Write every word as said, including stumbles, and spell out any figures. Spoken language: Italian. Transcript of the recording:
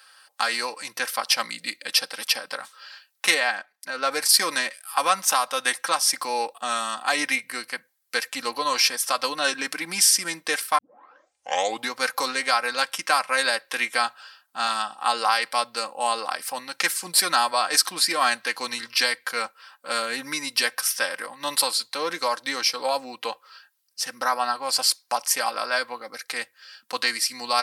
I O, interfaccia MIDI, eccetera eccetera, che è la versione avanzata del classico uh, iRig, che per chi lo conosce è stata una delle primissime interfacce audio per collegare la chitarra elettrica uh, all'iPad o all'iPhone, che funzionava esclusivamente con il jack, uh, il mini jack stereo. Non so se te lo ricordi, io ce l'ho avuto, sembrava una cosa spaziale all'epoca perché potevi simulare